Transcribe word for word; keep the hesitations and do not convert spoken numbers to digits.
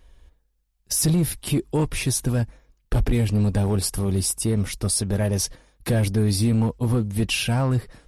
Сливки общества по-прежнему довольствовались тем, что собирались каждую зиму в обветшалых